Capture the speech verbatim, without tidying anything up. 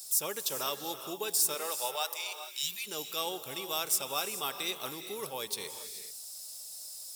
સઢ ચડાવવો ખૂબ જ સરળ હોવાથી ઈવી નૌકાઓ ઘણીવાર સવારી માટે અનુકૂળ હોય છે.